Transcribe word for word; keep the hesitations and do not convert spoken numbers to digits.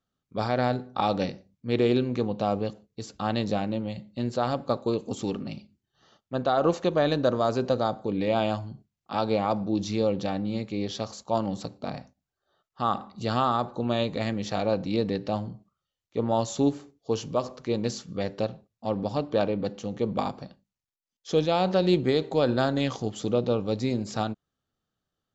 बहरहाल आ गए। मेरे इल्म के मुताबिक इस आने जाने में इन साहब का कोई कसूर नहीं। मैं तारुफ के पहले दरवाजे तक आपको ले आया हूँ। आगे आप बूझिए और जानिए कि ये शख्स कौन हो सकता है। हाँ, यहाँ आपको मैं एक अहम इशारा दिए देता हूँ कि मौसूफ खुशबख्त के निस्फ बेहतर और बहुत प्यारे बच्चों के बाप हैं। शुजाअत अली बेग को अल्लाह ने खूबसूरत और वजी इंसान